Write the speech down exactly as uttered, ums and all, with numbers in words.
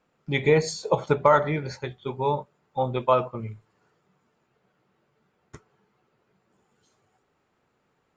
The guests of the party decide to go on the balcony.